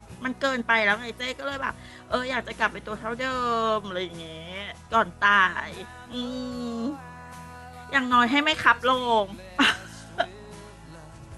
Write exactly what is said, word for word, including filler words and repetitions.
มันเกินไปแล้วไงเจ๊ก็เลยแบบเอออยากจะกลับไปตัวเท่าเดิมอะไรอย่างเงี้ยก่อนตายอืมอย่างน้อยให้ไม่ขับลง